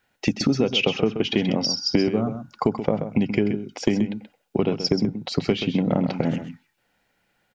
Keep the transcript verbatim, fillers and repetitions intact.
Die Zusatzstoffe bestehen aus Silber, Kupfer, Nickel, Zink oder Zinn zu verschiedenen Anteilen.